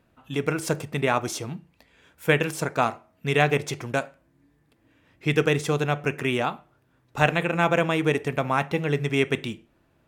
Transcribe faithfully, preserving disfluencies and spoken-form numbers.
Liberal സഖ്യത്തിന്റെ ആവശ്യം federal സർക്കാർ നിരാകരിച്ചിട്ടുണ്ട്. ഹിതപരിശോധനാ പ്രക്രിയ, ഭരണഘടനാപരമായി വരുത്തേണ്ട മാറ്റങ്ങൾ എന്നിവയെപ്പറ്റി